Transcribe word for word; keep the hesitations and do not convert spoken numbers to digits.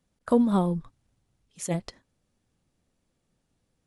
"Come home," he said.